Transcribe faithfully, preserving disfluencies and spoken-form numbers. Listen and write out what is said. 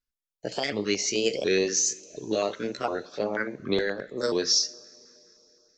The family seat is Lawton Park Farm, near Lewes.